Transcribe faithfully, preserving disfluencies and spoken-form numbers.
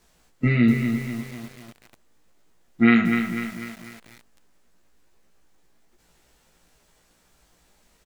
امم. امم.